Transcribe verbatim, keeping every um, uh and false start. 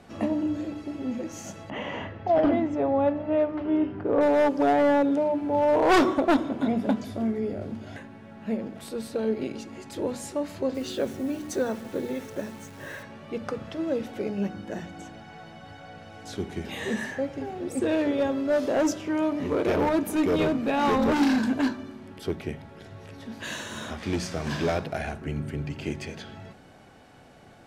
Àríṣe wọn lẹ́mí kó wáyà ló mọ́. I'm sorry. I'm, I am so sorry. It was so foolish of me to have believed that you could do a thing like that. It's okay. It's okay. I'm sorry, I'm not that strong, but I want to kneel down. It's okay. At least I'm glad I have been vindicated.